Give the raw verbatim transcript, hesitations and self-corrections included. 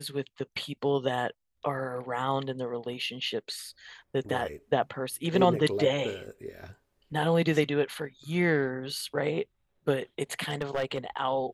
with the people that are around and the relationships that that, right. that person, even they on the day, the, yeah. not only do they do it for years, right? But it's kind of like an out,